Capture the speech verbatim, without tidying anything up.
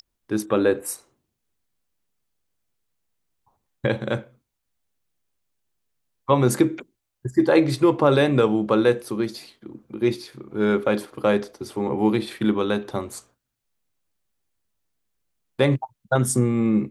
des Balletts. Komm, es gibt, es gibt eigentlich nur ein paar Länder, wo Ballett so richtig, richtig äh, weit verbreitet ist, wo, wo richtig viele Ballett tanzen. Denk an die ganzen